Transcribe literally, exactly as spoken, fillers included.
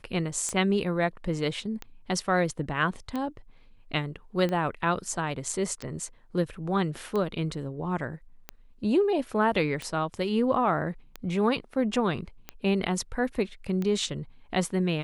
in a semi-erect position as far as the bathtub, and without outside assistance lift one foot into the water, you may flatter yourself that you are, joint for joint, in as perfect condition as the man